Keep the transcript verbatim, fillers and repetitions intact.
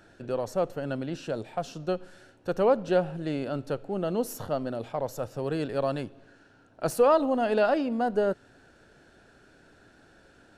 الدراسات فإن ميليشيا الحشد تتوجه لأن تكون نسخة من الحرس الثوري الإيراني. السؤال هنا إلى أي مدى